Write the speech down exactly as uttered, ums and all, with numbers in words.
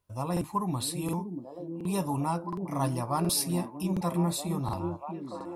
de la informació li ha donat rellevància internacional.